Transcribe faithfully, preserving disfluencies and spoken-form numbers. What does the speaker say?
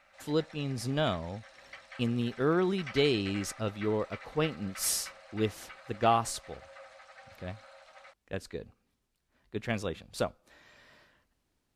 Philippians know, in the early days of your acquaintance with the gospel. Okay? That's good. Good translation. So,